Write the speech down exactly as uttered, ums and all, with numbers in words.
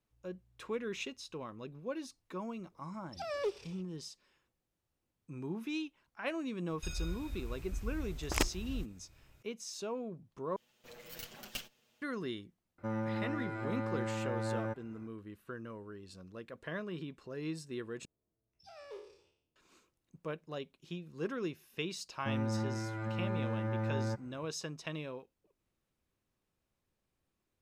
a Twitter shitstorm. Like, what is going on in this movie? I don't even know if it's a movie. Like, it's literally just scenes. It's so bro. Literally, Henry Winkler shows up in the movie for no reason. Like, apparently he plays the original. But, like, he literally FaceTimes his cameo in because Noah Centineo